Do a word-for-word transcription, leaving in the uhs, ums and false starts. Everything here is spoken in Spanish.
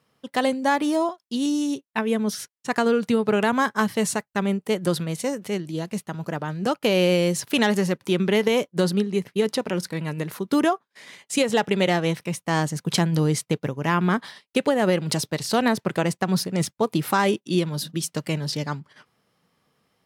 el calendario y habíamos sacado el último programa hace exactamente dos meses del día que estamos grabando, que es finales de septiembre de dos mil dieciocho para los que vengan del futuro. Si es la primera vez que estás escuchando este programa, que puede haber muchas personas, porque ahora estamos en Spotify y hemos visto que nos llegan